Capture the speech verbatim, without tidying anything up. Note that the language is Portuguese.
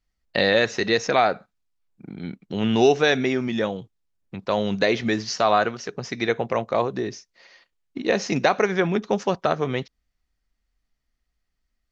É, seria, sei lá, um novo é meio milhão. Então, dez meses de salário você conseguiria comprar um carro desse. E assim, dá pra viver muito confortavelmente.